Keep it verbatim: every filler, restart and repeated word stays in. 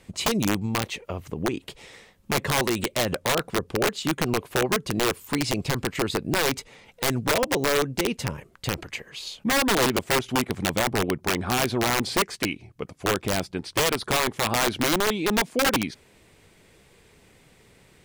continue much of the week. My colleague Ed Ark reports you can look forward to near freezing temperatures at night and well below daytime temperatures. Normally, the first week of November would bring highs around sixty, but the forecast instead is calling for highs mainly in the forties.